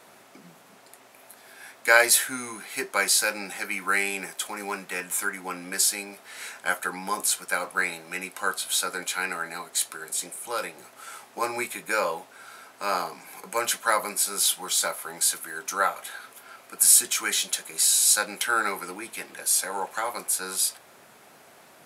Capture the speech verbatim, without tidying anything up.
Guys who hit by sudden heavy rain, twenty-one dead, thirty-one missing. After months without rain, many parts of southern China are now experiencing flooding. One week ago, um, a bunch of provinces were suffering severe drought. But the situation took a sudden turn over the weekend as several provinces